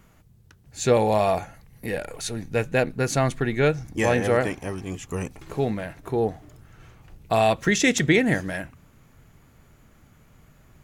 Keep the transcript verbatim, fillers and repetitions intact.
So, uh, yeah, so that, that that sounds pretty good? Yeah, Volume's everything, all right? Everything's great. Cool, man, cool. Uh, appreciate you being here, man.